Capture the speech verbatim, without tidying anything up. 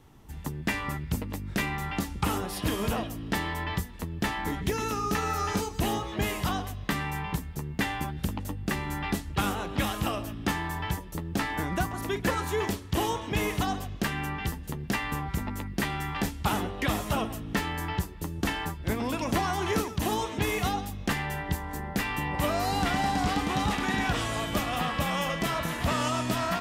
I stood up. You pulled me up. I got up. And that was because you pulled me up. I got up. In a little while you pulled me up. Oh, pulled me up.